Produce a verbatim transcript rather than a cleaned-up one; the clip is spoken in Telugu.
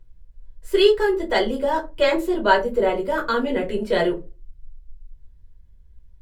శ్రీకాంత్ తల్లిగా, క్యాన్సర్ బాధితురాలిగా ఆమె నటించారు.